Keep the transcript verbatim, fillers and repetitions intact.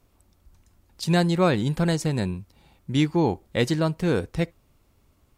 지난 일월 인터넷에는 미국 애즐런트 텍